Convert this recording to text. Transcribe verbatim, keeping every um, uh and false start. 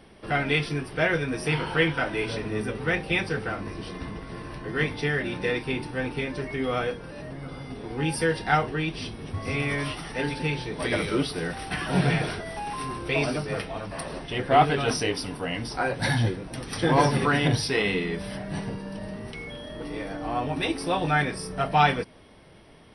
Foundation that's better than the Save a Frame Foundation is the Prevent Cancer Foundation, a great charity dedicated to preventing cancer through uh, research, outreach, and education. I got a boost there. Oh man, fame is it. J Profit just saved some frames. twelve frame save. Yeah. Uh, what makes level nine is a uh, five is